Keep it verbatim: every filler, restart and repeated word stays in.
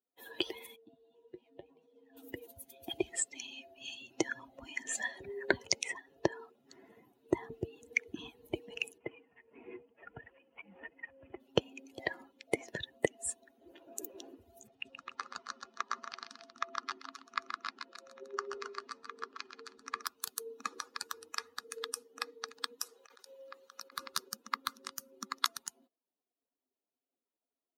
En este videito voy a estar realizando tapping en diferentes superficies. Espero que lo disfrutes.